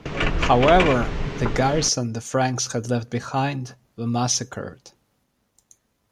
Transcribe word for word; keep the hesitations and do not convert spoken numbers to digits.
However, the garrison the Franks had left behind were massacred.